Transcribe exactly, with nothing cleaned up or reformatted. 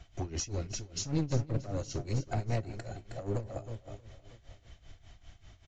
poesions són interpretades sovint a Amèrica, Europa.